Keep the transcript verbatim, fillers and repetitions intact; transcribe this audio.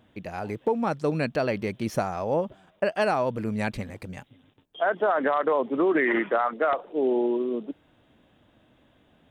ဒါလေပုံမှန်သုံးနဲ့တက်လိုက်တဲ့ကိစ္စရောအဲ့အဲ့ဒါရောဘယ်လိုများထင်လဲခင်ဗျအဲ့ဒါကတော့သူတို့တွေဒါကဟို